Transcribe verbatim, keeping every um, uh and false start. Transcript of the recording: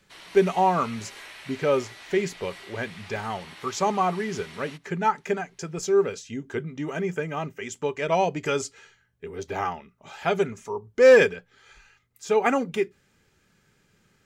in arms because Facebook went down for some odd reason, right? You could not connect to the service. You couldn't do anything on Facebook at all because it was down. Heaven forbid. So I don't get